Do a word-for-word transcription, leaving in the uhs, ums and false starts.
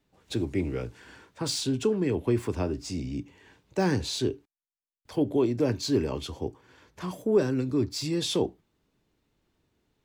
这个病人他始终没有恢复他的记忆，但是透过一段治疗之后，他忽然能够接受